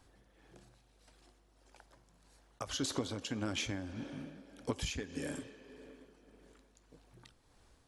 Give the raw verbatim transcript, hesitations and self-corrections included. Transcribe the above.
A wszystko zaczyna się od siebie.